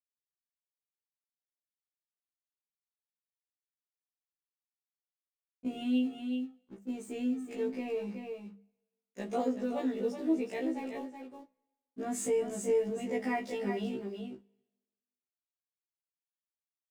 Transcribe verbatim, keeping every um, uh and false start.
Sí, sí, sí, creo que a todos, bueno, el gusto musical es algo, no sé, no sé, es muy de cada quien a mí.